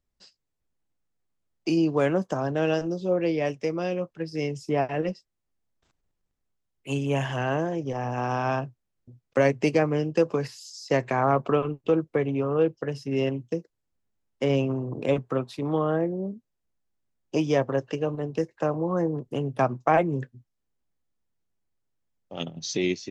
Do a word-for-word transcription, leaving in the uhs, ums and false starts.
Y bueno, estaban hablando sobre ya el tema de los presidenciales y ajá, ya prácticamente pues se acaba pronto el periodo del presidente en el próximo año y ya prácticamente estamos en, en campaña. Ah, sí, sí.